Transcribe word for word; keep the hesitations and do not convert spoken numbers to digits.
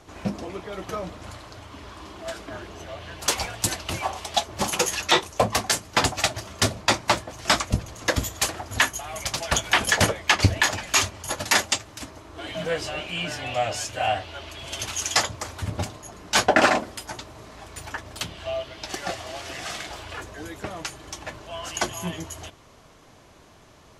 Oh, look at her come. There's an easy mustache. Here they come.